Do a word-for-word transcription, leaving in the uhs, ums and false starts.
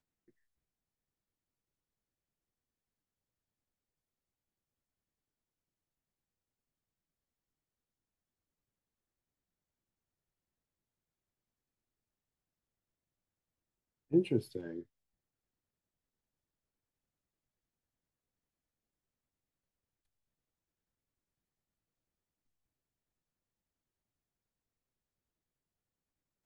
Interesting.